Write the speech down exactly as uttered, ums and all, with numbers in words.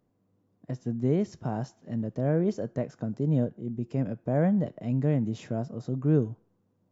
As the days passed and the terrorist attacks continued it became apparent that anger and distrust also grew